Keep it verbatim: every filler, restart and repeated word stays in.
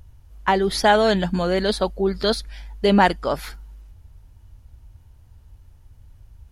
al usado en los modelos ocultos de Márkov.